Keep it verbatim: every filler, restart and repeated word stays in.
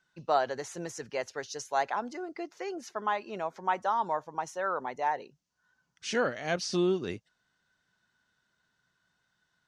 bud, the submissive gets, where it's just like, I'm doing good things for my, you know, for my dom or for my sir or my daddy. Sure, absolutely.